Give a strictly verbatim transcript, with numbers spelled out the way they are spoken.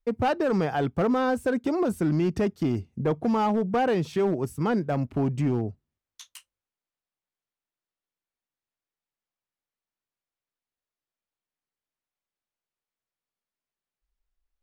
fadar mai alfarma sarkin musulmi take da kuma hubbaran Shehu Usman Dan Fodiyo.